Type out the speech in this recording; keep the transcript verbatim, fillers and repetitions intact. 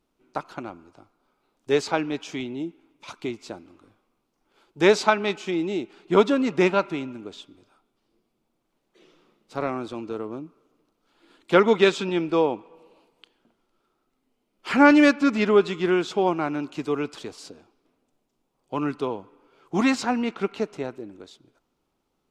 딱 하나입니다. 내 삶의 주인이 밖에 있지 않는 거예요. 내 삶의 주인이 여전히 내가 돼 있는 것입니다. 사랑하는 성도 여러분, 결국 예수님도 하나님의 뜻 이루어지기를 소원하는 기도를 드렸어요. 오늘도 우리의 삶이 그렇게 돼야 되는 것입니다.